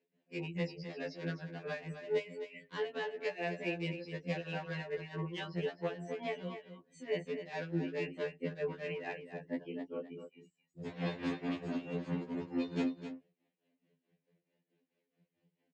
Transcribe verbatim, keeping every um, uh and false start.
Edición de la Ciudad Nacional de este mes, además de dar seguimiento especial a la obra de Benito Muñoz, en la cual señaló se detectaron diversas irregularidades. Hasta aquí las noticias.